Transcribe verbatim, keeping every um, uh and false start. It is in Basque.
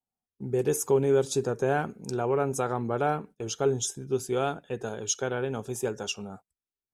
Berezko unibertsitatea, laborantza ganbara, euskal instituzioa eta euskararen ofizialtasuna.